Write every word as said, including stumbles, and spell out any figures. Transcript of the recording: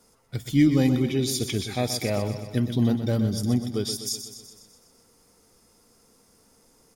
A few languages such as Haskell implement them as linked lists.